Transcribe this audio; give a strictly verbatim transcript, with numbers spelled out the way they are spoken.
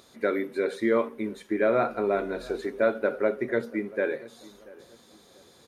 Digitalització inspirada en la necessitat de pràctiques d'interès.